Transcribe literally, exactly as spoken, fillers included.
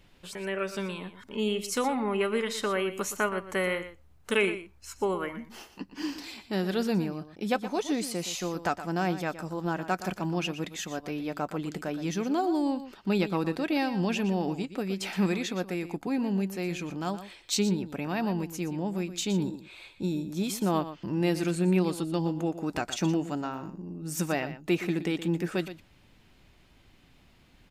не розумію. І в цьому я вирішила їй поставити три з половиною. Зрозуміло. Я погоджуюся, що так, вона як головна редакторка може вирішувати, яка політика її журналу. Ми, як аудиторія, можемо у відповідь вирішувати, купуємо ми цей журнал чи ні, приймаємо ми ці умови чи ні. І дійсно, незрозуміло з одного боку, так, чому вона зве тих людей, які не підходять